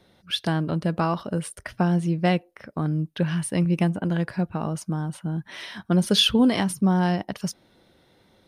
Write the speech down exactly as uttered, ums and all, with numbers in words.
Stand und der Bauch ist quasi weg und du hast irgendwie ganz andere Körperausmaße. Und das ist schon erst mal etwas